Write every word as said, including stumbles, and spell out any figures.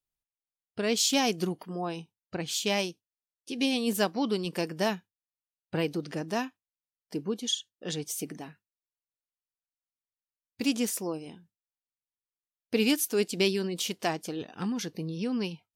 Прощай, друг мой, прощай. Тебя я не забуду никогда. Пройдут года, ты будешь жить всегда. Предисловие. Приветствую тебя, юный читатель, а может и не юный.